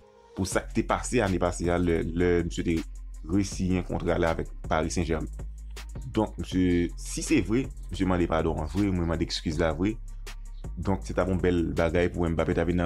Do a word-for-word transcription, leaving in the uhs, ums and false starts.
pour ça qui t'est passé l'année passée, le, le monsieur a réussi un contrat là avec Paris Saint-Germain. Donc, monsieur, si c'est vrai, je demande pardon en vrai, je demande excuse là vrai. Donc, c'est un bon bel bagaille pour Mbappé.